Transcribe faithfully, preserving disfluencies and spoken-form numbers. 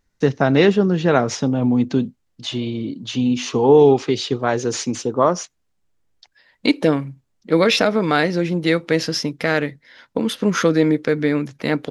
Sertanejo no geral, você não é muito de, de ir em show, festivais assim, você gosta? Então, eu gostava mais, hoje em dia eu penso assim, cara, vamos para um show de M P B onde tem a